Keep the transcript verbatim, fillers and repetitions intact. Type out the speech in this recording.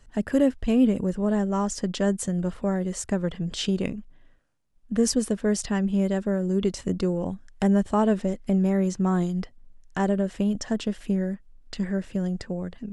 I could have paid it with what I lost to Judson before I discovered him cheating. This was the first time he had ever alluded to the duel, and the thought of it in Mary's mind added a faint touch of fear to her feeling toward him.